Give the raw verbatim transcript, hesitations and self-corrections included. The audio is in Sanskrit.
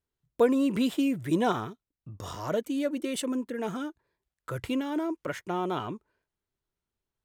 टिप्पणीभिः विना भारतीयविदेशमन्त्रिणः कठिनानां प्रश्नानां